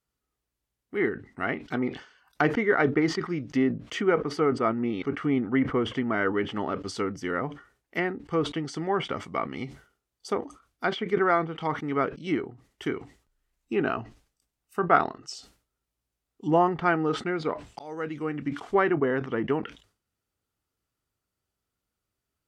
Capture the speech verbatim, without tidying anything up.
Weird, right? I mean, I figure I basically did two episodes on me between reposting my original episode zero and posting some more stuff about me, so I should get around to talking about you, too. You know, for balance. Long-time listeners are already going to be quite aware that I don't